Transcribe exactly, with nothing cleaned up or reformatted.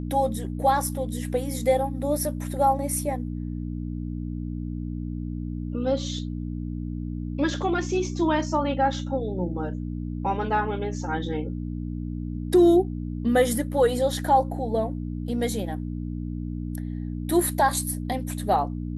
todos, quase todos os países deram doze a Portugal nesse ano. Mas, mas como assim se tu é só ligares para um número ou mandar uma mensagem? Tu, mas depois eles calculam, imagina, tu votaste em Portugal.